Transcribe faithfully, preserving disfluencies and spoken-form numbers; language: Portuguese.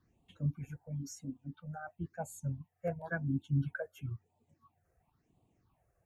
O campo de conhecimento na aplicação é meramente indicativo.